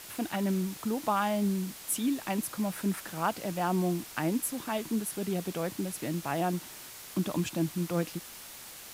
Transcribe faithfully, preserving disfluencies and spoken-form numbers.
von einem globalen Ziel eins Komma fünf Grad Erwärmung einzuhalten. Das würde ja bedeuten, dass wir in Bayern unter Umständen deutlich